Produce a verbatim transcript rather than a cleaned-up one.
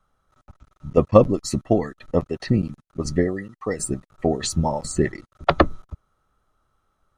The public support of the team was very impressive for a small city.